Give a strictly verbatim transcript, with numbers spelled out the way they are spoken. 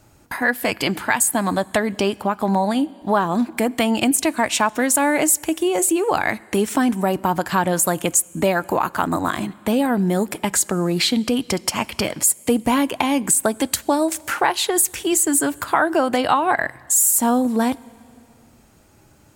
Perfect. Impress them on the third date guacamole? Well, good thing Instacart shoppers are as picky as you are. They find ripe avocados like it's their guac on the line. They are milk expiration date detectives. They bag eggs like the twelve precious pieces of cargo they are. So let